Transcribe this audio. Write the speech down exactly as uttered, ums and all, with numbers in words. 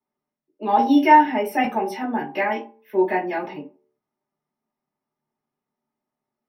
我依家喺西貢親民街，附近有停